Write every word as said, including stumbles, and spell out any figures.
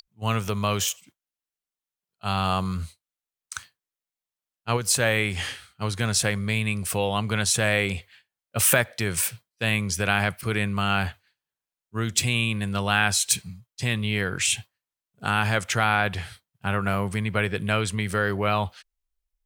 one of the most, um, I would say, I was going to say meaningful. I'm going to say effective things that I have put in my routine in the last ten years. I have tried, I don't know if anybody that knows me very well,